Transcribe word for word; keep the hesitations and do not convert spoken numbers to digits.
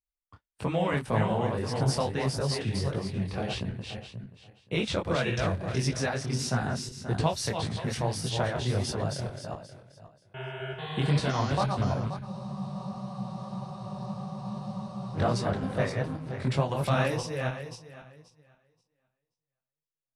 For more info on all of these, consult the S L Studio documentation. Each operator is exactly the same. The top section controls the shape of the oscillator. You can turn on plug mode. Does have an effect. Control the phase.